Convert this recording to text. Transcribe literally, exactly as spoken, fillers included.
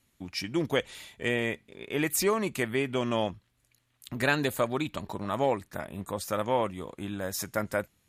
Dunque, eh, elezioni che vedono grande favorito ancora una volta in Costa d'Avorio il settantatré